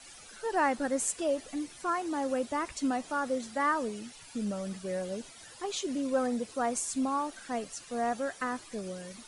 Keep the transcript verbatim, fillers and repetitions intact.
Could I but escape and find my way back to my father's valley, he moaned wearily, I should be willing to fly small kites forever afterward.